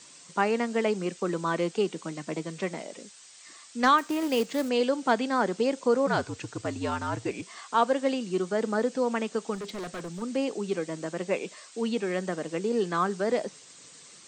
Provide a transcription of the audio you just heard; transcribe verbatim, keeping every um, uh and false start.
பயணங்களை மேற்கொள்ளுமாறு கேட்டுக் கொள்ளப்படுகின்றனர். நாட்டில் நேற்று மேலும் பதினாறு பேர் கொரோனா தொற்றுக்கு பலியானார்கள். அவர்களில் இருவர் மருத்துவமனைக்கு கொண்டு செல்லப்படும் முன்பே உயிரிழந்தவர்கள். உயிரிழந்தவர்களில் நால்வர்